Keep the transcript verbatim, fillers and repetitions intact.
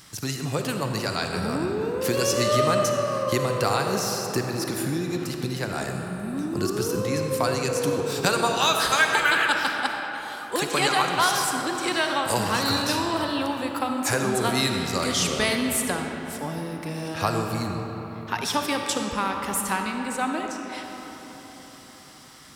Das will ich heute noch nicht alleine hören. Ich will, dass hier jemand, jemand da ist, der mir das Gefühl gibt, ich bin nicht allein. Und das bist in diesem Fall jetzt du. Hör doch mal auf! Und ihr da draußen, und ihr da draußen. Oh, hallo, Gott. hallo, willkommen zu unserer Gespenster-Folge. Halloween. Ich hoffe, ihr habt schon ein paar Kastanien gesammelt.